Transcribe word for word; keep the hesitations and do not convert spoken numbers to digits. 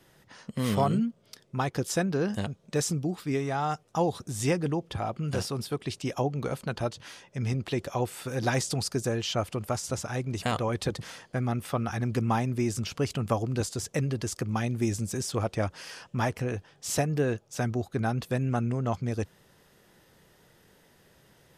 mhm. von Michael Sandel, ja. dessen Buch wir ja auch sehr gelobt haben, das ja. uns wirklich die Augen geöffnet hat im Hinblick auf Leistungsgesellschaft und was das eigentlich ja. bedeutet, wenn man von einem Gemeinwesen spricht und warum das das Ende des Gemeinwesens ist. So hat ja Michael Sandel sein Buch genannt, wenn man nur noch mehrere